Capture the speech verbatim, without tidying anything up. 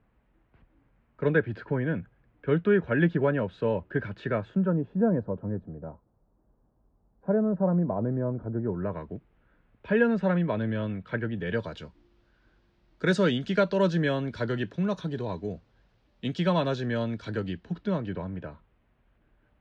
그런데 비트코인은 별도의 관리 기관이 없어 그 가치가 순전히 시장에서 정해집니다. 사려는 사람이 많으면 가격이 올라가고 팔려는 사람이 많으면 가격이 내려가죠. 그래서 인기가 떨어지면 가격이 폭락하기도 하고 인기가 많아지면 가격이 폭등하기도 합니다.